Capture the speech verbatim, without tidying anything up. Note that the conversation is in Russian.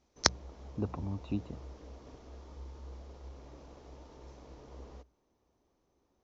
Да помолчите.